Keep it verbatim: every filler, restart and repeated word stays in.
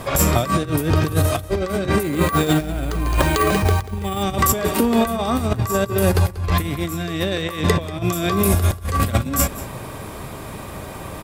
අද වෙත අවදීදලා මා පැතුම් ආදර තිනයේ පමණි